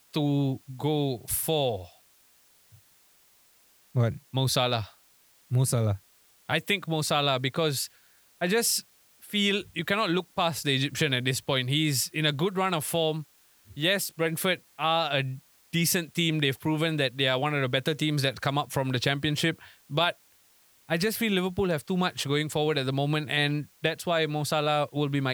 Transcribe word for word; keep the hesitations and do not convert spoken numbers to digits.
to go for what? Mo Salah. Mo Salah. I think Mo Salah because I just feel you cannot look past the Egyptian at this point. He's in a good run of form. Yes, Brentford are a decent team. They've proven that they are one of the better teams that come up from the championship. But I just feel Liverpool have too much going forward at the moment, and that's why Mo Salah will be my